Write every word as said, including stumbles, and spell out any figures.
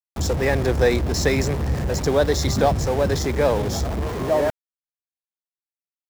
at the end of the, the season as to whether she stops or whether she goes.